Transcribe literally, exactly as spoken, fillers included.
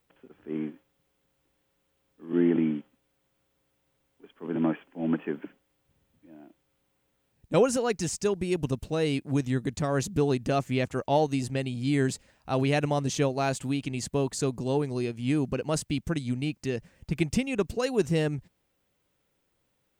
he really was probably the most formative. Yeah. Now, what is it like to still be able to play with your guitarist Billy Duffy after all these many years? Uh, we had him on the show last week, and he spoke so glowingly of you, but it must be pretty unique to, to continue to play with him.